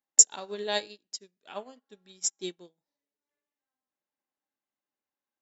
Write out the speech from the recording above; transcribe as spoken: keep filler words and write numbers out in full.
I would like it to I want to be stable.